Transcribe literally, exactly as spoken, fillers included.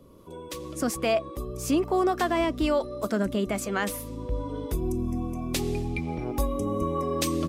そして信仰の輝きをお届けいたします。